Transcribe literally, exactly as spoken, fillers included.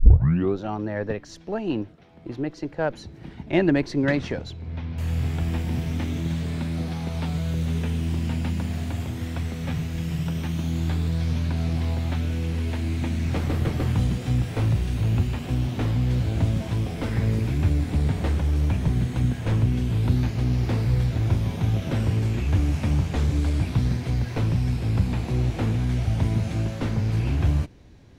rules on there that explain these mixing cups and the mixing ratios.